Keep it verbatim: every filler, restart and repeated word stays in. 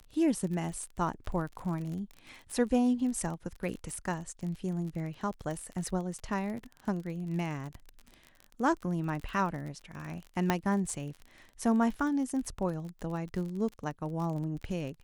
"Here's a mess," thought poor Corny, surveying himself with great disgust and feeling very helpless, as well as tired, hungry, and mad. "Luckily my powder is dry and my gun safe, so my fun isn't spoiled, though I do look like a wallowing pig.